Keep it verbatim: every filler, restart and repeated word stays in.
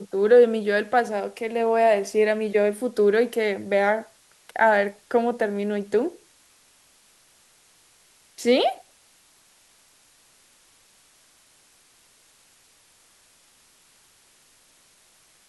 futuro, de mi yo del pasado, ¿qué le voy a decir a mi yo del futuro y que vea a ver cómo termino y tú? ¿Sí?